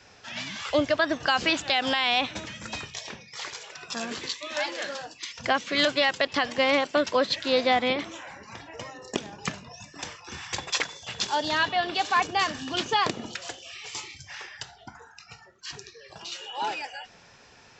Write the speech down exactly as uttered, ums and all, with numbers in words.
उनके पास काफ़ी स्टेमिना है। हाँ। काफ़ी लोग यहाँ पे थक गए हैं पर कोशिश किए जा रहे हैं। और यहाँ पे उनके पार्टनर गुलशन।